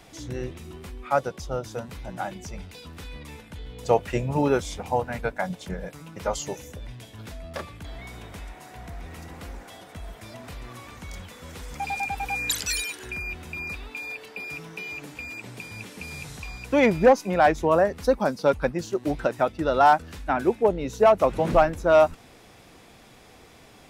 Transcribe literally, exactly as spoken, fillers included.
是它的车身很安静，走平路的时候那个感觉比较舒服。对于 Vios Me 来说呢，这款车肯定是无可挑剔的啦。那如果你是要找中端车，